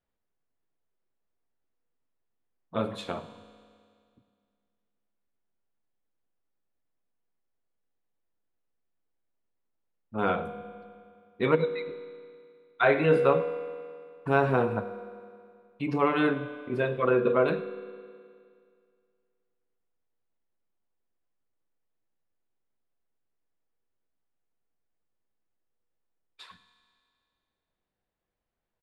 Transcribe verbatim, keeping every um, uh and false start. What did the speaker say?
अच्छा। হ্যাঁ, এবারে আইডিয়াস দাও। হ্যাঁ হ্যাঁ হ্যাঁ, কি ধরনের ডিজাইন করা যেতে পারে?